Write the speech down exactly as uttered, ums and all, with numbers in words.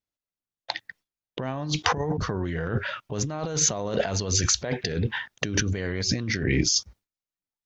Brown's pro career was not as solid as was expected due to various injuries.